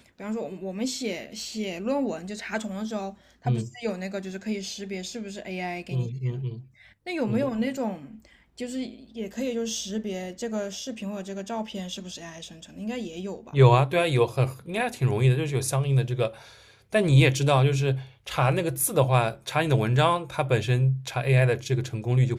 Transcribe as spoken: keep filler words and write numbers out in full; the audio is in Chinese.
比方说我们写写论文就查重的时候，它不是嗯有那个就是可以识别是不是 A I 给你写的？嗯嗯嗯那有没有嗯。那种就是也可以就识别这个视频或者这个照片是不是 A I 生成的？应该也有吧？有啊，对啊，有很应该挺容易的，就是有相应的这个。但你也知道，就是查那个字的话，查你的文章，它本身查 A I 的这个成功率就